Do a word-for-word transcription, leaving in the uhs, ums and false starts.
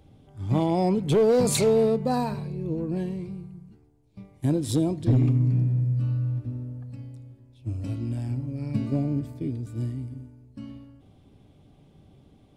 on the dresser by your ring, and it's empty. So right now I won't feel a thing.